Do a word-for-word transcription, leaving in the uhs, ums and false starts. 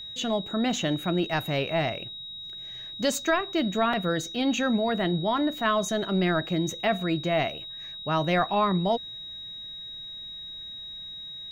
additional permission from the F A A. Distracted drivers injure more than one thousand Americans every day. While there are multiple